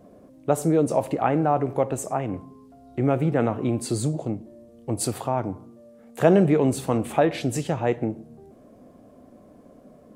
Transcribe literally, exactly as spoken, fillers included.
Lassen wir uns auf die Einladung Gottes ein, immer wieder nach ihm zu suchen und zu fragen. Trennen wir uns von falschen Sicherheiten